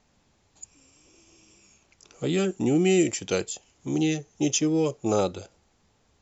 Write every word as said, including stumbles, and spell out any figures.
а я не умею читать мне нечего надо